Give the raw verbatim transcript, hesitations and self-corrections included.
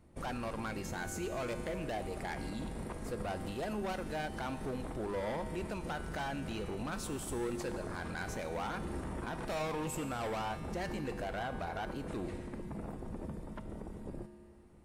normalisasi oleh Pemda D K I, sebagian warga Kampung Pulo ditempatkan di rumah susun sederhana sewa atau Rusunawa, Jatinegara Barat itu.